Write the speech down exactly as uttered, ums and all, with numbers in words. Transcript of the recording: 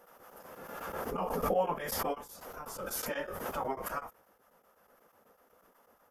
Note that all of these codes have a scale to one half.